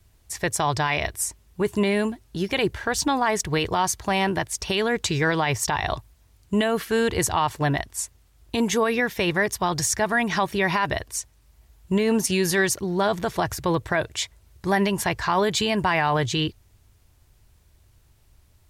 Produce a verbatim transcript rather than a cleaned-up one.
fits all diets. With Noom, you get a personalized weight loss plan that's tailored to your lifestyle. No food is off limits. Enjoy your favorites while discovering healthier habits. Noom's users love the flexible approach, blending psychology and biology.